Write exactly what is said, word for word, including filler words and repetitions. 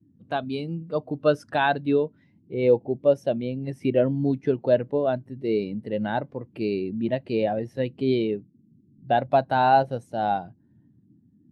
también ocupas cardio, eh, ocupas también estirar mucho el cuerpo antes de entrenar, porque mira que a veces hay que dar patadas hasta